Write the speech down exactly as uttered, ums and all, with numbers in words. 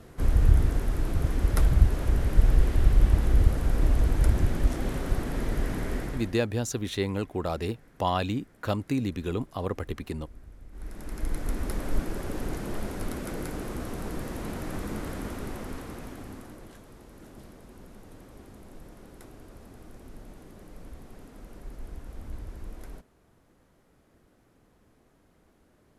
വിദ്യാഭ്യാസ വിഷയങ്ങൾ കൂടാതെ പാലി, ഖംതി ലിപികളും അവർ പഠിപ്പിക്കുന്നു.